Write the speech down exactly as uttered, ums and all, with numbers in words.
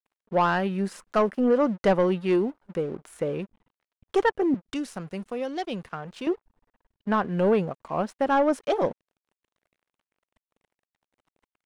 "Why, you skulking little devil, you," they would say, "get up and do something for your living, can't you?" Not knowing, of course, that I was ill.